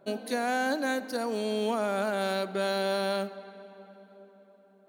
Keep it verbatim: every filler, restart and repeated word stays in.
كان توابا.